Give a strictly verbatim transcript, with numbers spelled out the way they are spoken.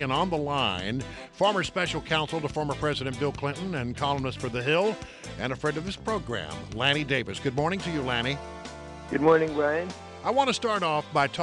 And on the line, former special counsel to former President Bill Clinton and columnist for The Hill and a friend of this program, Lanny Davis. Good morning to you, Lanny. Good morning, Brian. I want to start off by talking